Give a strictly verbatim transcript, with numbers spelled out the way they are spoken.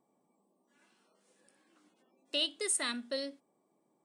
Take the sample